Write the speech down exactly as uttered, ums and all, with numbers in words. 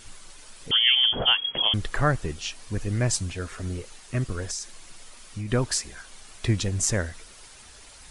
and Carthage with a messenger from the Empress Eudoxia to Genseric.